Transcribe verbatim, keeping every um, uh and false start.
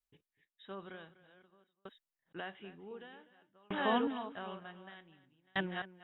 sobre la figura del el magnànim.